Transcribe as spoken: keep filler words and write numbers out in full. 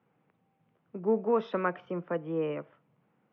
гугуша максим фадеев